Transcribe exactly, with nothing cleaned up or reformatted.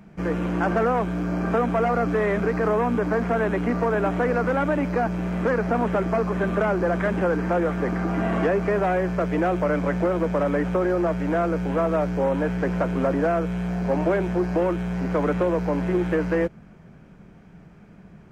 Hasta luego. Fueron palabras de Enrique Rodón, defensa del equipo de las Águilas del América. Regresamos al palco central de la cancha del Estadio Azteca. Y ahí queda esta final para el recuerdo, para la historia, una final jugada con espectacularidad, con buen fútbol y sobre todo con tintes de...